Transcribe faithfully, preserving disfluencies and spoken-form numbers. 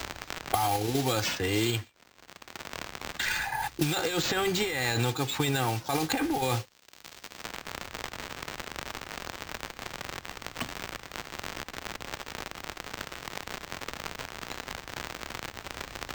Paúba, sei. Não, eu sei onde é, nunca fui não. Falam que é boa.